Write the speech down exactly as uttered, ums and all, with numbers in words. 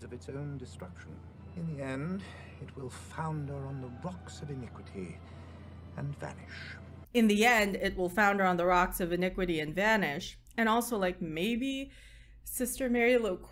of its own destruction. In the end, it will founder on the rocks of iniquity and vanish. In the end, it will founder on the rocks of iniquity and vanish. And also, like, maybe Sister Mary Lo